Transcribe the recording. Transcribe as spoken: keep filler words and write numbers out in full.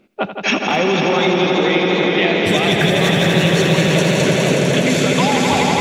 I was going to drink. Yeah.